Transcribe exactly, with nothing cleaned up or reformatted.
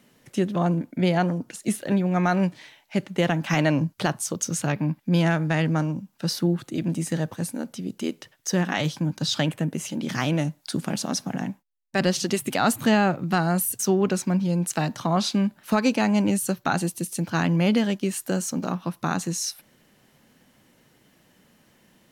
worden wären und das ist ein junger Mann, hätte der dann keinen Platz sozusagen mehr, weil man versucht, eben diese Repräsentativität zu erreichen und das schränkt ein bisschen die reine Zufallsauswahl ein. Bei der Statistik Austria war es so, dass man hier in zwei Tranchen vorgegangen ist, auf Basis des zentralen Melderegisters und auch auf Basis